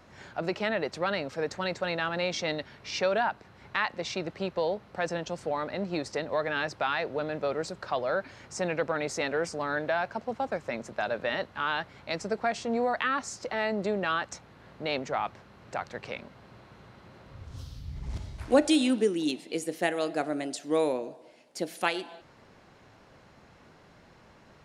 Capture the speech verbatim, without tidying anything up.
of the candidates running for the twenty twenty nomination showed up at the She the People presidential forum in Houston, organized by women voters of color. Senator Bernie Sanders learned a couple of other things at that event. Uh, answer the question you were asked and do not name drop Doctor King. What do you believe is the federal government's role to fight